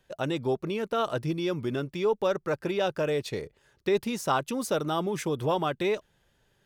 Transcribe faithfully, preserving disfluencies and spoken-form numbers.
અને ગોપનીયતા અધિનિયમ વિનંતીઓ પર પ્રક્રિયા કરે છે, તેથી સાચું સરનામું શોધવા માટે